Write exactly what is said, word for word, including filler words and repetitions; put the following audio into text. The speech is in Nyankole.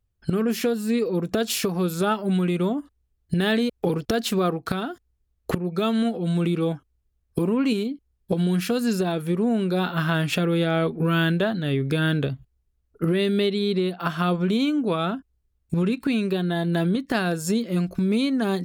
n'orushozi orutakishohoza omuriro nari orutakibaruka kurugamu omuriro oruri omu nshozi za Virunga aha nsharo ya Rwanda na Uganda. Rwemereire aha buringwa burikwingana na mitazi enkumi ina